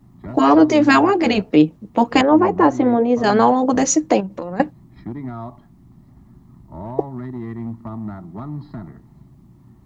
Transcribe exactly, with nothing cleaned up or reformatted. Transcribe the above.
Quando tiver uma gripe, porque não vai estar se imunizando ao longo desse tempo, né? Shooting out, all radiating from that one center.